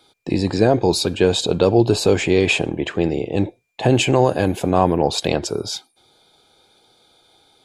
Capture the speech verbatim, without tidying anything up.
These examples suggest a double dissociation between the intentional and phenomenal stances.